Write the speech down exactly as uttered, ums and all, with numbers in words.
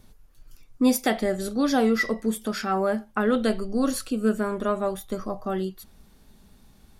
Niestety wzgórza już opustoszały, a ludek górski wywędrował z tych okolic.